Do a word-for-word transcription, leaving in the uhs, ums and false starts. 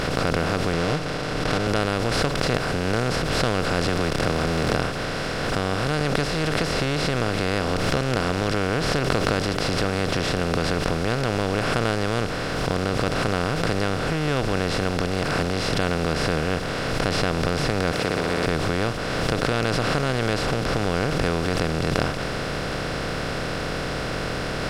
역할을 하고요. 단단하고 썩지 않는 습성을 가지고 있다고 합니다. 어, 하나님께서 이렇게 세심하게 어떤 나무를 쓸 것까지 지정해 주시는 것을 보면 정말 우리 하나님은 어느 것 하나 그냥 흘려보내시는 분이 아니시라는 것을 다시 한번 생각해 보게 되고요. 또 그 안에서 하나님의 성품을 배우게 됩니다.